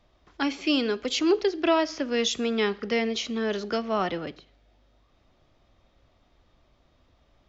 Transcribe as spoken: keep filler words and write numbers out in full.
Афина, почему ты сбрасываешь меня, когда я начинаю разговаривать?